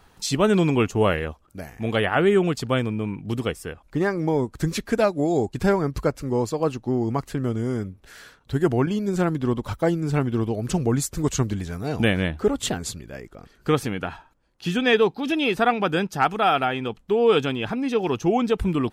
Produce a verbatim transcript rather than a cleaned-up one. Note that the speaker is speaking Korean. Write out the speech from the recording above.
집안에 놓는 걸 좋아해요. 네. 뭔가 야외용을 집안에 놓는 무드가 있어요. 그냥 뭐 등치 크다고 기타용 앰프 같은 거 써가지고 음악 틀면은 되게 멀리 있는 사람이 들어도 가까이 있는 사람이 들어도 엄청 멀리 쓰는 것처럼 들리잖아요. 네네. 그렇지 않습니다, 이건. 그렇습니다. 기존에도 꾸준히 사랑받은 자브라 라인업도 여전히 합리적으로 좋은 제품들로